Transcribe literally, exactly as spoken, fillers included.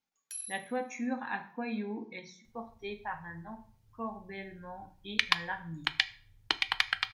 La toiture à coyaux est supportée par un encorbellement et un larmier.